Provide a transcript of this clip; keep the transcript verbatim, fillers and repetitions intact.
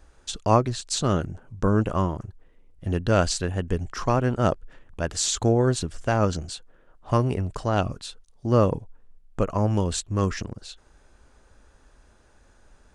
August sun burned on, and the dust that had been trodden up by the scores of thousands hung in clouds, low but almost motionless.